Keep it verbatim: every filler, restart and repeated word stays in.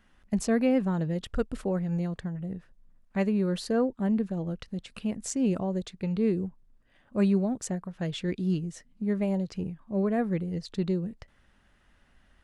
And Sergei Ivanovich put before him the alternative. Either you are so undeveloped that you can't see all that you can do, or you won't sacrifice your ease, your vanity, or whatever it is to do it.